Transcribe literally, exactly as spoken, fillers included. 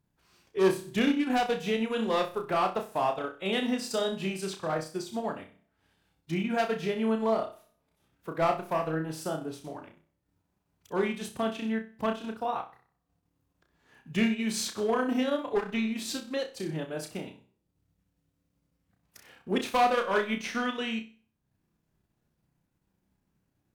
is, do you have a genuine love for God the Father and His Son, Jesus Christ, this morning? Do you have a genuine love for God the Father and His Son this morning? Or are you just punching your punching the clock? Do you scorn Him or do you submit to Him as King? Which father are you truly